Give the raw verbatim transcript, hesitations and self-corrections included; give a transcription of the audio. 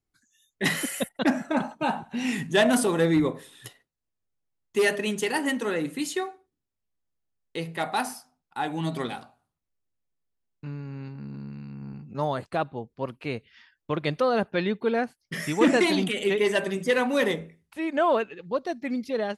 Ya no sobrevivo. ¿Te atrincherás dentro del edificio? ¿Escapás a algún otro lado? Mm, no, escapo. ¿Por qué? Porque en todas las películas, si vos te El que, el que atrincheras, se atrinchera muere. sí, no, vos te atrincheras